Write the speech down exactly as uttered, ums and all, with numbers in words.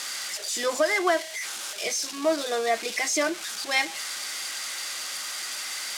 Flujo de web es un módulo de aplicación web